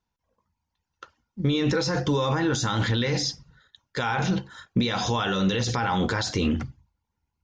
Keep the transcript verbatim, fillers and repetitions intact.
Mientras actuaba en Los Ángeles, Carl viajó a Londres para un casting.